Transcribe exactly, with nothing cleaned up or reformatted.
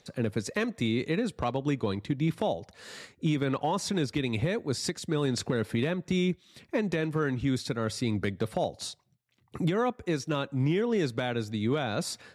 And if it's empty, it is probably going to default. Even Austin is getting hit with six million square feet empty, and Denver and Houston are seeing big defaults. Europe is not nearly as bad as the U S.